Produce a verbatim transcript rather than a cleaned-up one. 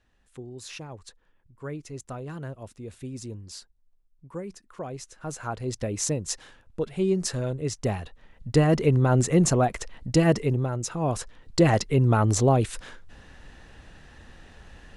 Fools shout, "Great is Diana of the Ephesians." Great Christ has had his day since, but he in turn is dead. Dead in man's intellect, dead in man's heart, dead in man's life.